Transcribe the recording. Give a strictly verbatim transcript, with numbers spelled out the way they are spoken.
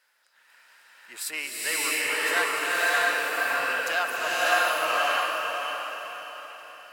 You see, they were projected from the death of